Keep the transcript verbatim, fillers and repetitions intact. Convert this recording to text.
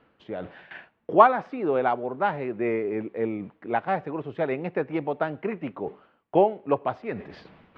social. ¿Cuál ha sido el abordaje de el, el, la Caja de Seguro Social en este tiempo tan crítico con los pacientes?